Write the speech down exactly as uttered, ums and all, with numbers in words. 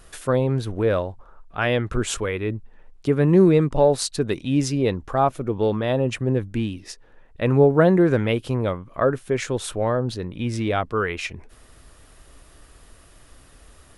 frames will, I am persuaded, give a new impulse to the easy and profitable management of bees, and will render the making of artificial swarms an easy operation.